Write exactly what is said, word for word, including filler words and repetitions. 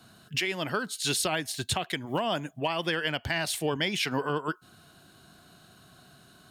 Jalen Hurts decides to tuck and run while they're in a pass formation or, or, or